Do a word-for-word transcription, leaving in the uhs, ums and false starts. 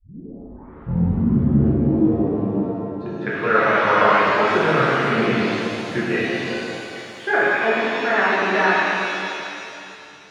To, to clarify for our audience, what's the difference between these two cases? Sure, I can try asking that.